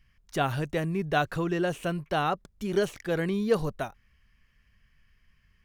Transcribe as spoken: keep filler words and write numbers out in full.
चाहत्यांनी दाखवलेला संताप तिरस्करणीय होता.